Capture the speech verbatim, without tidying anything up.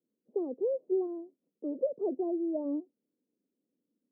小天使啊，不必太在意啊。